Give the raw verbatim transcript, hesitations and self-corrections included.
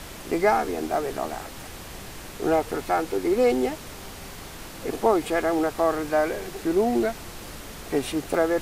legavi e andavi dall'altra. Un altro tanto di legna e poi c'era una corda più lunga che si traversava